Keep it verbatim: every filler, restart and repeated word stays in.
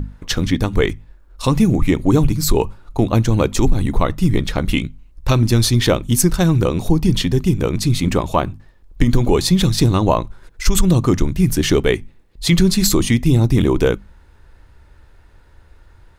城市单位，航天五院五一零所共安装了九百余块电源产品，他们将新上一次太阳能或电池的电能进行转换，并通过新上线缆网输送到各种电子设备，形成其所需电压电流的